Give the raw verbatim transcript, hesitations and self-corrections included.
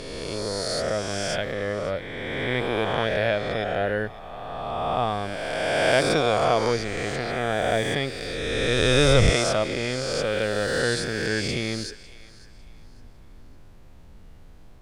I think this is a face-up game, so there are first and third teams.